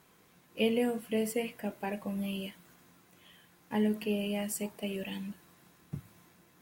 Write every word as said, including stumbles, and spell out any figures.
Él le ofrece escapar con ella, a lo que ella acepta llorando.